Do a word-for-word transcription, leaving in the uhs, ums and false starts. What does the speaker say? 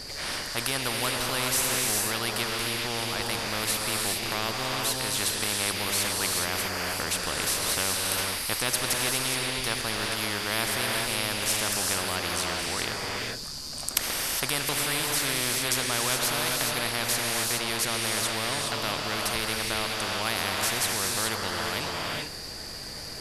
Again, the one place that will really give people, I think most people, problems is just being able to simply graph them in the first place. So if that's what's getting you, definitely review your graphing and the stuff will get a lot easier for you. Again, feel free to visit my website. I'm going to have some more videos on there as well about rotating about the y-axis or a vertical line.